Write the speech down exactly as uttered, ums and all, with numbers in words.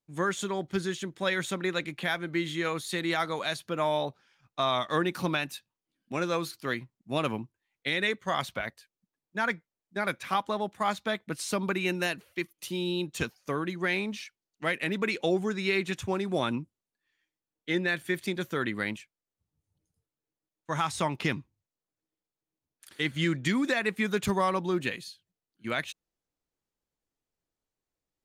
versatile position player, somebody like a Kevin Biggio, Santiago Espinal, uh, Ernie Clement, one of those three, one of them, and a prospect, not a not a top level prospect, but somebody in that fifteen to thirty range, right? Anybody over the age of twenty-one in that fifteen to thirty range for Ha-Seong Kim. If you do that, if you're the Toronto Blue Jays, you actually